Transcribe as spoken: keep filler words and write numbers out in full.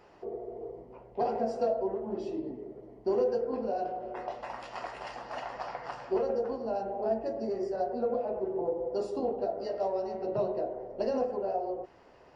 wax kasta oo lagu heshiiyay dowladda Puntland dowladda Puntland waxay ka digaysaa in lagu xadgudbo dastuurka iyo qawaaniinta dalka lagana fogaado